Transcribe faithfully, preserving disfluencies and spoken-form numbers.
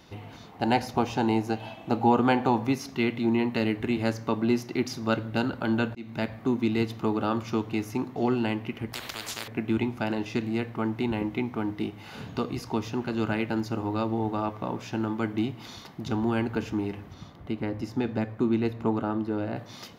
The next question is, the government of which state union territory has published its work done under the Back to Village program showcasing all ninety thirty project during financial year twenty nineteen twenty? तो इस question का जो right answer होगा वो होगा आपका option number D, Jammu and Kashmir. ठीक है, जिसमें बैक टू विलेज प्रोग्राम जो है